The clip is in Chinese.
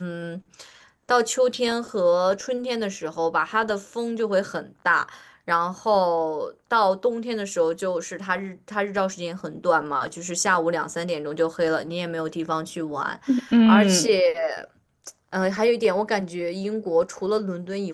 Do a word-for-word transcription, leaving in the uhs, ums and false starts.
嗯，到秋天和春天的时候吧，它的风就会很大，然后到冬天的时候，就是它日它日照时间很短嘛，就是下午两三点钟就黑了，你也没有地方去玩，而嗯且，嗯、还有一点，我感觉英国除了伦敦以